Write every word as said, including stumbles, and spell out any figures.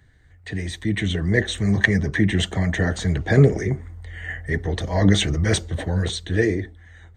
Today's futures are mixed when looking at the futures contracts independently. April to August are the best performers today,